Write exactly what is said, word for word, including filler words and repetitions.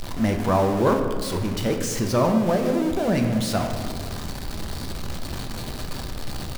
make Raoul work, so he takes his own way of employing himself.